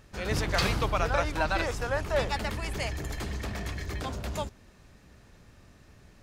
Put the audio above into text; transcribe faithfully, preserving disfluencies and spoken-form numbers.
En ese carrito para trasladarse. ¡Excelente! Venga, te fuiste.